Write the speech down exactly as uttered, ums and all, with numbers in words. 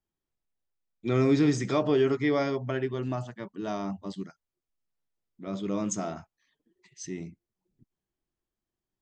No, no muy sofisticado, pero yo creo que iba a valer igual más la, cap- la basura. La basura avanzada. Sí.